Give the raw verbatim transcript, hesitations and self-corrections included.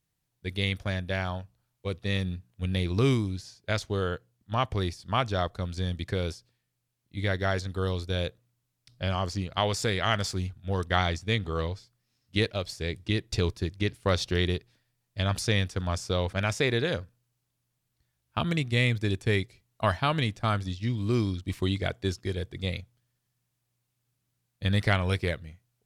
the game plan down. But then when they lose, that's where my place, my job comes in, because you got guys and girls that, and obviously I would say honestly more guys than girls, get upset, get tilted, get frustrated. And I'm saying to myself, and I say to them, how many games did it take, or how many times did you lose before you got this good at the game? And they kind of look at me.